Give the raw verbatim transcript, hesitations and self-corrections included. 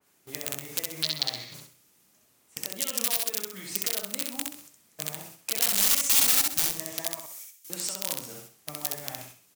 Il y a un effet du même âge. C'est-à-dire, je me rappelle plus, c'est quelle année vous? Quelle année? millenovecentorosa.